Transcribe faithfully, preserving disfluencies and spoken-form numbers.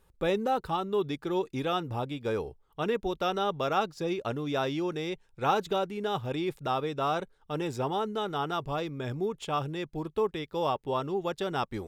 પૈંદા ખાનનો દીકરો ઈરાન ભાગી ગયો અને પોતાના બરાકઝઈ અનુયાયીઓને રાજગાદીના હરીફ દાવેદાર અને ઝમાનના નાના ભાઈ મેહમૂદ શાહને પૂરતો ટેકો આપવાનું વચન આપ્યું.